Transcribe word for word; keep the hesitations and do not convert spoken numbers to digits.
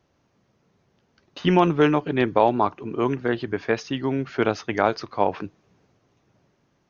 Timon will noch in den Baumarkt, um irgendwelche Befestigungen für das Regal zu kaufen.